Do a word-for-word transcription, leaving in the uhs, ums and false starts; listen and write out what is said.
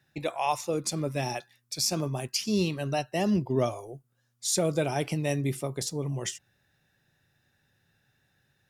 need to offload some of that to some of my team and let them grow so that I can then be focused a little more.